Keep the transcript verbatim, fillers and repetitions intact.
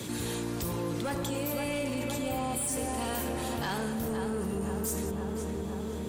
Todo aquele que aceitar a luz